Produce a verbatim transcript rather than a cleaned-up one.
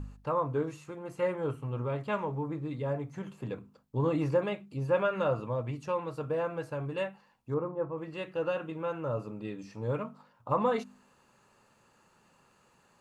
Tamam, dövüş filmi sevmiyorsundur belki ama bu bir yani kült film. Bunu izlemek izlemen lazım abi. Hiç olmasa beğenmesen bile yorum yapabilecek kadar bilmen lazım diye düşünüyorum. Ama